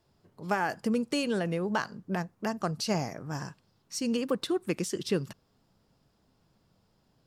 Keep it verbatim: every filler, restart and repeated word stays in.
Và thì mình tin là nếu bạn đang đang còn trẻ và suy nghĩ một chút về cái sự trưởng thành